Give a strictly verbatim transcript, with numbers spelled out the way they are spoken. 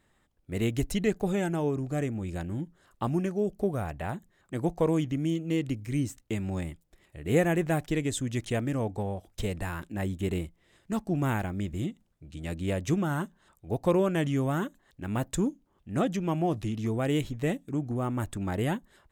Mĩrĩngĩti ndĩkũheana ũrugarĩ mũiganu amu nĩ gũkũganda, nĩ gũkorwo ithimi nĩ degrees ĩmwe. Rĩera rĩthakire gĩcunjĩ kĩa mĩrongo kenda na igĩrĩ. No kuma Aramithi nginyagia Jumaa gũkorwo na riũa na matu, no Jumamothi riũa rĩehithe rungu wa matu marĩa